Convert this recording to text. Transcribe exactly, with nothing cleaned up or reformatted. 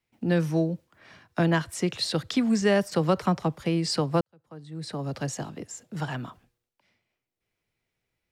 ne vaut un article sur qui vous êtes, sur votre entreprise, sur votre produit ou sur votre service. Vraiment.